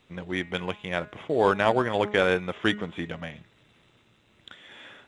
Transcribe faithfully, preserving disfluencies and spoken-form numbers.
that we've been looking at it before. Now we're going to look at it in the frequency domain.